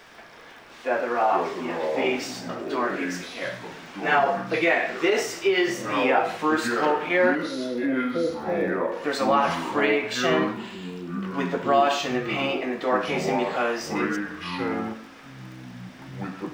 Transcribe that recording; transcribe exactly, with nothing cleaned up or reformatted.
feather off the face of Dorothy's hair. Now, again, this is the uh, first coat here. There's a lot of friction with the brush and the paint and the door casing because it's